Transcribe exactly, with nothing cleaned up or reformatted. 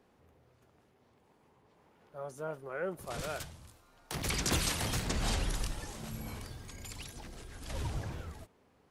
I was having my own fight there.